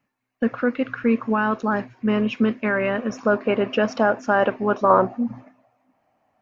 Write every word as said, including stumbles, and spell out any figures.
The Crooked Creek Wildlife Management Area is located just outside of Woodlawn.